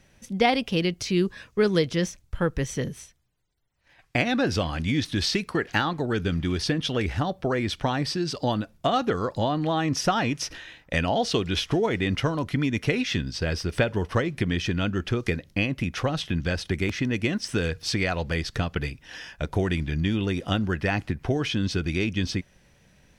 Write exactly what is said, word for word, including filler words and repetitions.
dedicated to religious purposes. Amazon used a secret algorithm to essentially help raise prices on other online sites and also destroyed internal communications as the Federal Trade Commission undertook an antitrust investigation against the Seattle-based company. According to newly unredacted portions of the agency